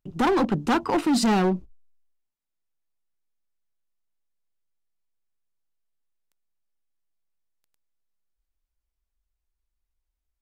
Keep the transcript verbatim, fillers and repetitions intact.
Dan op het dak of een zuil?